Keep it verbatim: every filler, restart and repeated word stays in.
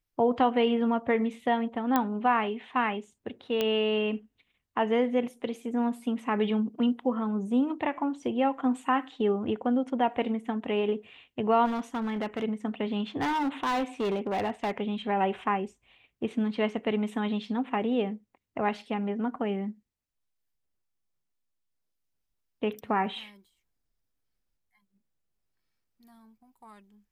Ou talvez uma permissão, então, não, vai, faz, porque às vezes eles precisam, assim, sabe, de um, um empurrãozinho para conseguir alcançar aquilo. E quando tu dá permissão para ele, igual a nossa mãe dá permissão pra gente, não, faz, filha, que vai dar certo, a gente vai lá e faz. E se não tivesse a permissão, a gente não faria? Eu acho que é a mesma coisa. O que que tu acha? Verdade. É. Não, concordo.